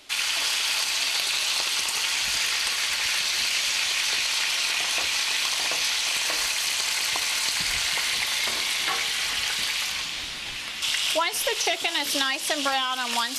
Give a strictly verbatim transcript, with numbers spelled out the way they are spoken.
Once the chicken is nice and brown on one